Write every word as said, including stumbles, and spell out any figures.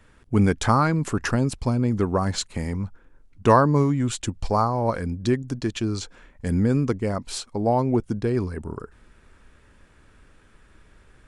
When the time for transplanting the rice came, Dharmu used to plow and dig the ditches and mend the gaps along with the day laborer.